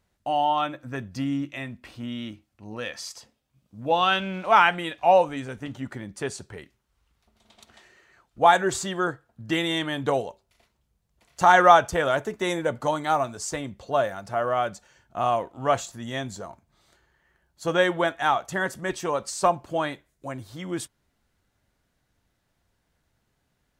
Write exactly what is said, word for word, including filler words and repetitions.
on the D and P list. One, well, I mean, all of these I think you can anticipate. Wide receiver, Danny Amendola. Tyrod Taylor. I think they ended up going out on the same play on Tyrod's uh, rush to the end zone. So they went out. Terrence Mitchell, at some point when he was